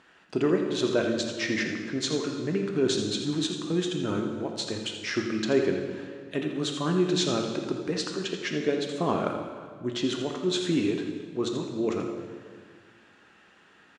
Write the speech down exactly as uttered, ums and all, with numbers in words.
The directors of that institution consulted many persons who were supposed to know what steps should be taken, and it was finally decided that the best protection against fire, which is what was feared, was not water,